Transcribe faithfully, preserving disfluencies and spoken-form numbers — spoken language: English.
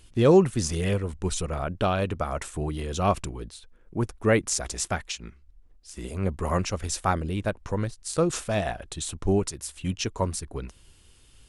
The old vizier of Bussorah died about four years afterwards, with great satisfaction, seeing a branch of his family that promised so fair to support its future consequence.